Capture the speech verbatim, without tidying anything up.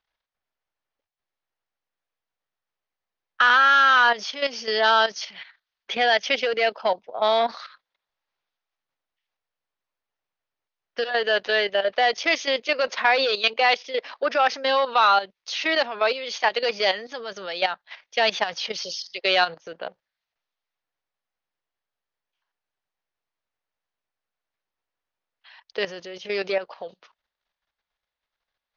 啊，确实啊，确，天呐，确实有点恐怖哦。对的，对的，但确实这个词儿也应该是，我主要是没有往吃的方面，因为想这个人怎么怎么样，这样一想确实是这个样子的。对对对，就有点恐怖。